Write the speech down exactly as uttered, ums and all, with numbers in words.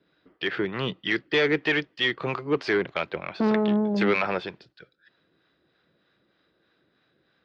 っていう風に言ってあげてるっていう感覚が強いのかなって思いました、さっき。自分の話にとっては。